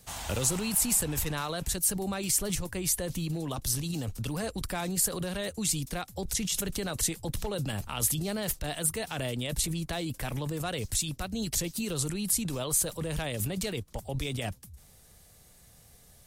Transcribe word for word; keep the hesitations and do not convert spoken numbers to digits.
Rozhodující semifinále před sebou mají sledge hokejisté týmu Lab Zlín. Druhé utkání se odehraje už zítra o tři čtvrtě na tři odpoledne a Zlíňané v P S G aréně přivítají Karlovy Vary. Případný třetí rozhodující duel se odehraje v neděli po obědě.